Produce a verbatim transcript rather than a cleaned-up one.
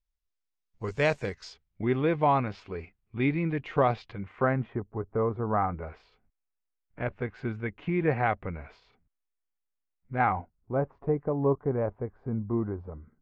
With ethics, we live honestly, leading to trust and friendship with those around us. Ethics is the key to happiness. Now, let's take a look at ethics in Buddhism.